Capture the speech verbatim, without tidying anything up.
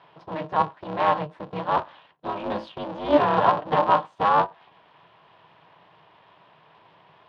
quand on était en primaire, et cetera. Donc je me suis dit, euh, d'avoir ça,